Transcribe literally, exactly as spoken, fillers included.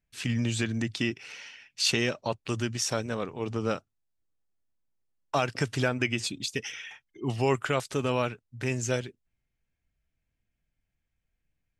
filin üzerindeki şeye atladığı bir sahne var. Orada da arka planda geçiyor. İşte Warcraft'ta da var benzer.